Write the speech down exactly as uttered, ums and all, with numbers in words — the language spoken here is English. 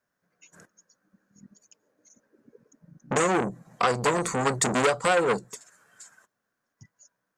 No, I don't want to be a pirate.